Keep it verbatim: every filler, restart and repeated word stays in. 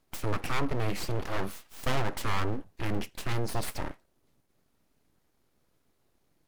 through a combination of ferrotron and transistor.